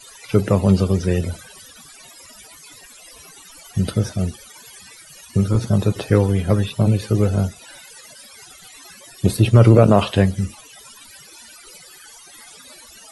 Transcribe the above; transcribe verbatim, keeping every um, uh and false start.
stirbt auch unsere Seele. Interessant. Interessante Theorie, habe ich noch nicht so gehört. Müsste ich mal drüber nachdenken.